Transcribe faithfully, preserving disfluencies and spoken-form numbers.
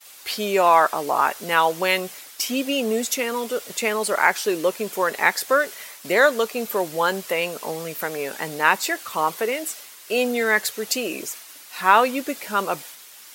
P R a lot. Now, when T V news channel, channels are actually looking for an expert, they're looking for one thing only from you, and that's your confidence in your expertise. How you become a